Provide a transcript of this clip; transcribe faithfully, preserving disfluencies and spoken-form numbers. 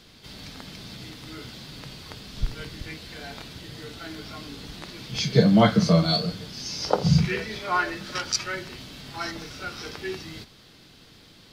You should get a microphone out there. Did you find it frustrating? I was such a busy